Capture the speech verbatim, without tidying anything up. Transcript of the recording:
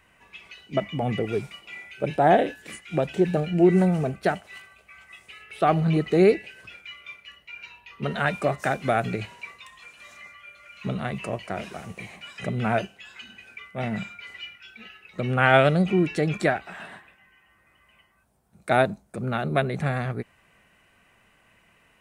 bật bóng từ mình vận tái bật thiên tầng buôn nâng mình chặt xong như thế mình ai có các bạn đi mình ai có các bạn đi cầm nào và cầm nào nó cứ tranh chạ cả cầm nào bạn đi tha